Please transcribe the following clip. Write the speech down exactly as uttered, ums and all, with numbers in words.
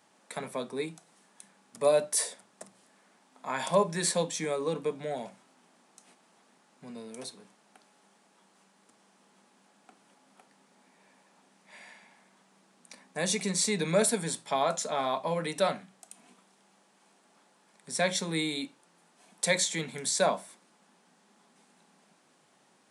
kind of ugly, but I hope this helps you a little bit more more than the rest of it. Now, as you can see, the most of his parts are already done. It's actually texturing himself.